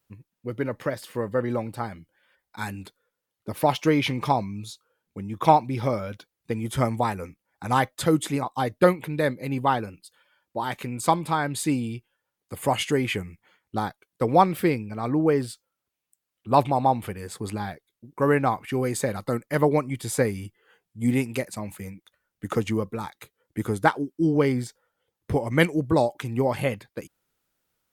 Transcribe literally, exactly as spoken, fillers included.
We've been oppressed for a very long time. And the frustration comes when you can't be heard, then you turn violent. And I totally, I don't condemn any violence, but I can sometimes see the frustration. Like the one thing, and I'll always love my mum for this, was like growing up, she always said, I don't ever want you to say you didn't get something because you were black, because that will always put a mental block in your head that